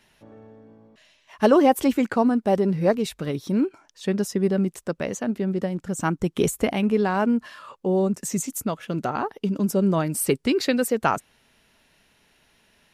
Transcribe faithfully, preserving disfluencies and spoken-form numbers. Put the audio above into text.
Hallo, herzlich willkommen bei den Hörgesprächen. Schön, dass Sie wieder mit dabei sind. Wir haben wieder interessante Gäste eingeladen und Sie sitzen auch schon da in unserem neuen Setting. Schön, dass ihr da seid.